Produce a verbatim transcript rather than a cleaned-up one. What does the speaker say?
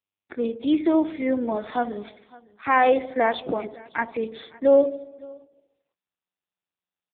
The diesel fuel must have a high flash point at a low